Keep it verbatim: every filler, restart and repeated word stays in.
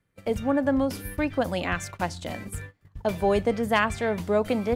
is one of the most frequently asked questions. Avoid the disaster of broken dishes